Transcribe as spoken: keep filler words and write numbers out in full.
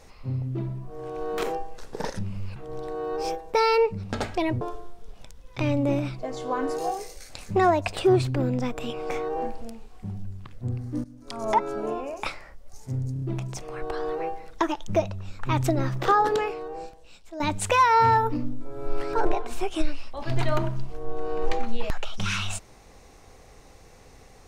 Then I'm gonna and uh, just one spoon? No, like two spoons, I think. Okay. Okay. Uh, get some more polymer. Okay, good. That's enough polymer. So let's go. I'll get the second one. Open the door. Yeah. Okay, guys.